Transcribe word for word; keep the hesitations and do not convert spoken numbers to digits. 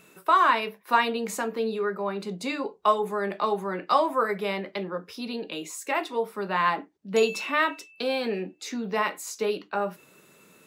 Five, finding something you are going to do over and over and over again and repeating a schedule for that. They tapped in to that state of